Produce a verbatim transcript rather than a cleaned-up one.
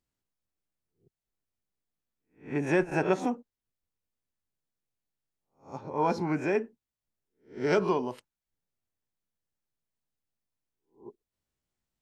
زيد ذات نفسه؟ هو اسمه بن زيد؟ بجد والله.